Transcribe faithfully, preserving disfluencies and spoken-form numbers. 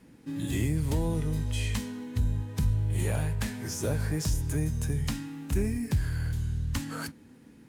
Ліворуч, як захистити тих,